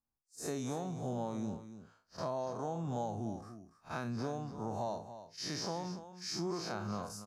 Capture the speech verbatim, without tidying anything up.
سیوم همایون، چهارم ماهور، پنجم روحا، ششم شور و شهناز.